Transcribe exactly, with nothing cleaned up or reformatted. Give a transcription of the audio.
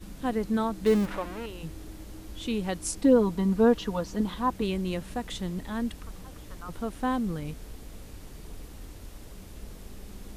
Had it not been for me, she had still been virtuous and happy in the affection and protection of her family.